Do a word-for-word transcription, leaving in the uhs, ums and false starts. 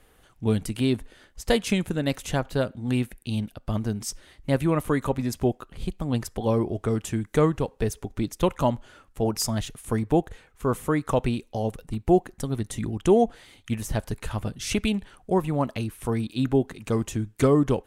weren't to give. Stay tuned for the next chapter, Live in Abundance. Now, if you want a free copy of this book, hit the links below or go to go.bestbookbits.com forward slash free book for a free copy of the book delivered to your door. You just have to cover shipping, or if you want a free ebook, go to go.bestbookbits.com